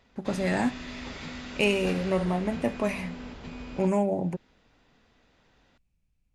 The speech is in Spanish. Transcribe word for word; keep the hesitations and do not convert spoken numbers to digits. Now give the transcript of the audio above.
poco se da. Eh, normalmente pues uno